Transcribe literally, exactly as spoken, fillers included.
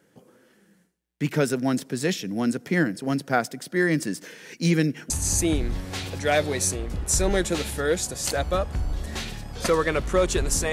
because of one's position, one's appearance, one's past experiences. Even seam, a driveway seam. It's similar to the first, a step up. So we're going to approach it in the same